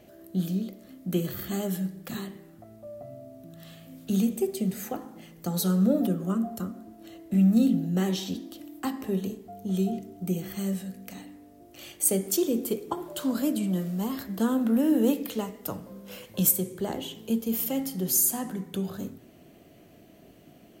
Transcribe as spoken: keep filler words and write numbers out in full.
l'île des rêves calmes. Il était une fois, dans un monde lointain, une île magique appelée l'île des rêves calmes. Cette île était entourée d'une mer d'un bleu éclatant et ses plages étaient faites de sable doré.